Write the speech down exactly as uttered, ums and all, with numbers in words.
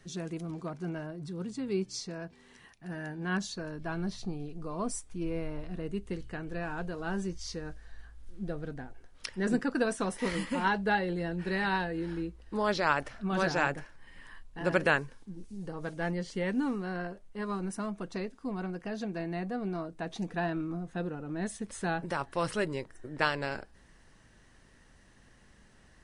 Želim vam Gordana Đurđević. Naš današnji gost je rediteljka Andreja Ada Lazić. Dobar dan. Ne znam kako da vas oslovim. Ada ili Andreja ili... Može Ada. Može, Može Ada. Ada. Dobar dan. Dobar dan još jednom. Evo, na samom početku moram da kažem da je nedavno, tačnim krajem februara meseca... Da, poslednjeg dana